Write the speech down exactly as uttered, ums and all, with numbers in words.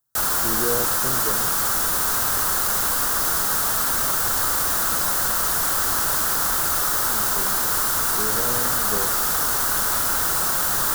Y llevas cinco, ¿no? Ok. Quedan dos.